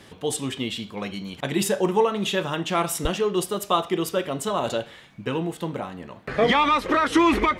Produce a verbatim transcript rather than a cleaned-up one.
poslušnější kolegyní. A když se odvolaný šéf Hančár snažil dostat zpátky do své kanceláře, bylo mu v tom bráněno. Já vás prašu, zbak...